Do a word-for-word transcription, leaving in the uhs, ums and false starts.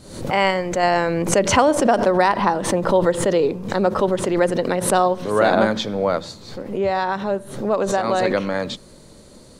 And um, so tell us about the Rat House in Culver City. I'm a Culver City resident myself. The Rat so. Mansion West. Yeah, how's, what was Sounds that like? Sounds like a mansion.